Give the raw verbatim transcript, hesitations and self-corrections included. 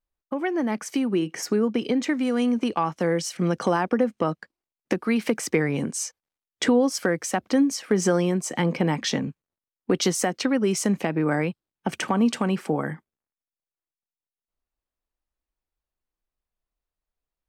Over the next few weeks, we will be interviewing the authors from the collaborative book, The Grief Experience, Tools for Acceptance, Resilience, and Connection, which is set to release in February of twenty twenty-four.